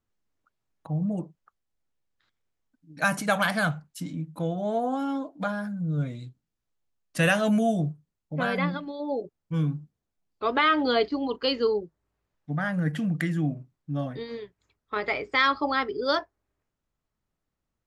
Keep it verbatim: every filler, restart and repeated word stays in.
Có một, à chị đọc lại xem nào. Chị có ba người, trời đang âm u, có ba, Trời đang âm u, ừ, có ba người chung một cây dù. có ba người chung một cây dù rồi. Ừ. Hỏi tại sao không ai bị ướt?